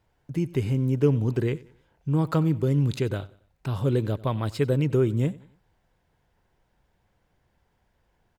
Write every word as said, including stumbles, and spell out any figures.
ᱫᱤ ᱛᱮᱦᱮᱧ ᱧᱤᱫᱟᱹ ᱢᱩᱫᱽᱨᱮ ᱱᱚᱶᱟ ᱠᱟᱹᱢᱤ ᱵᱟᱹᱧ ᱢᱩᱪᱟᱹᱫᱟ, ᱛᱟᱦᱚᱞᱮ ᱜᱟᱯᱟ ᱢᱟᱪᱮᱫᱟᱹᱱᱤ ᱫᱚ ᱤᱧᱮ